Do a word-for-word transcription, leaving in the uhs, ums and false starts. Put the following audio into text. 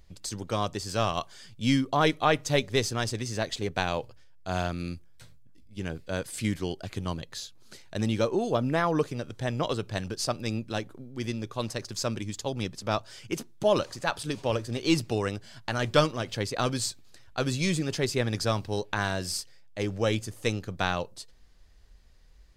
to regard this as art. You, I, I take this and I say this is actually about, um, you know, uh, feudal economics. And then you go, oh, I'm now looking at the pen not as a pen, but something like within the context of somebody who's told me it's about. It's bollocks. It's absolute bollocks, and it is boring. And I don't like Tracey. I was, I was using the Tracey Emin example as a way to think about